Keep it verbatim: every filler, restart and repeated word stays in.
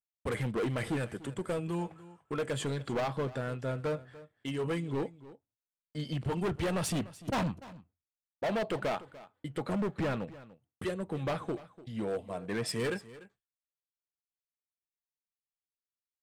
Por ejemplo, imagínate, tú tocando una canción en tu bajo, tan, tan, tan, y yo vengo y, y pongo el piano así, ¡pam! Vamos a tocar, y tocando el piano, piano con bajo, Dios, man, debe ser